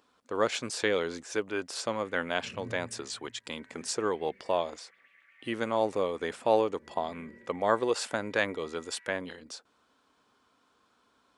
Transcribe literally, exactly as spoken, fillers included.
The Russian sailors exhibited some of their national dances, which gained considerable applause, even although they followed upon the marvelous fandangos of the Spaniards.